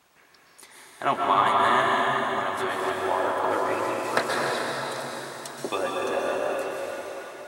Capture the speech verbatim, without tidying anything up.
I don't mind that when I'm doing like watercolor painting, for instance, but uh,